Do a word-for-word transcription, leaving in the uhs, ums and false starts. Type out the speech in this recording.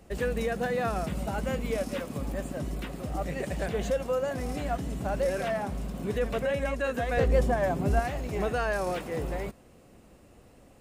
Special दिया था या सादा दिया तेरे को? Yes sir. तो आपने स्पेशल बोला नहीं, नहीं आपने सादा ही खाया। मुझे पता ही नहीं था। कैसा आया? मज़ा आया? नहीं मज़ा आया वाकई।